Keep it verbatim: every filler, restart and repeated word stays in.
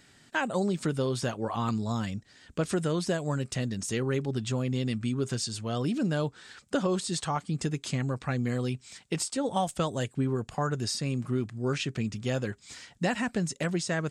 not only for those that were online, but for those that were in attendance. They were able to join in and be with us as well. Even though the host is talking to the camera primarily, it still all felt like we were part of the same group worshiping together. That happens every Sabbath